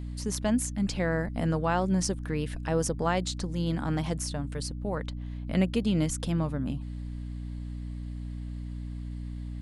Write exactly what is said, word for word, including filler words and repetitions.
suspense and terror and the wildness of grief, I was obliged to lean on the headstone for support, and a giddiness came over me.